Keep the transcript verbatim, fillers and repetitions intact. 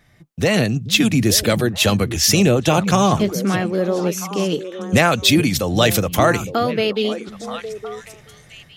Then Judy discovered Chumba Casino dot com. It's my little escape. Now Judy's the life of the party. Oh, baby.